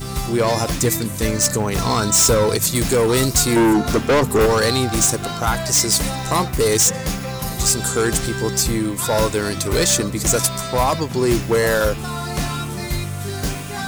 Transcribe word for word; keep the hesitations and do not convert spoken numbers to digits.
We all have different things going on. So if you go into the book or any of these type of practices prompt-based, I just encourage people to follow their intuition, because that's probably where